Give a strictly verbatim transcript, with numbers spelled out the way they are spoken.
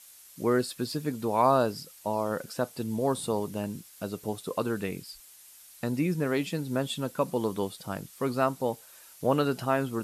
where specific du'as are accepted more so than as opposed to other days. And these narrations mention a couple of those times. For example, one of the times where